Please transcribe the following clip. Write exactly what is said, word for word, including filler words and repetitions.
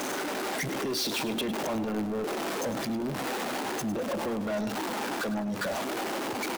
It is situated on the river Oglio in the Upper Val Camonica.